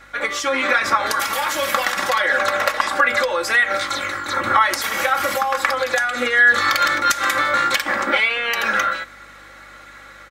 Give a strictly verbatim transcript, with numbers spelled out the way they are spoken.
I can show you guys how it works. Watch those balls fire. It's pretty cool, isn't it? Alright, so we've got the balls coming down here. And